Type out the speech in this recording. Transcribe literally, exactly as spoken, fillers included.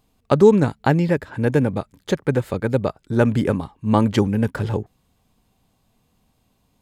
ꯑꯗꯣꯝꯅ ꯑꯅꯤꯔꯛ ꯍꯟꯅꯗꯅꯕ ꯆꯠꯄꯗ ꯐꯒꯗꯕ ꯂꯝꯕꯤ ꯑꯃ ꯃꯥꯡꯖꯧꯅꯅ ꯈꯜꯍꯧ꯫